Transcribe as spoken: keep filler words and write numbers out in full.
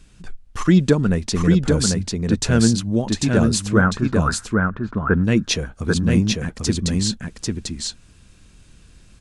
Predominating, Predominating in a person determines what determines he does throughout his life, throughout his life, the nature of his main activities. activities.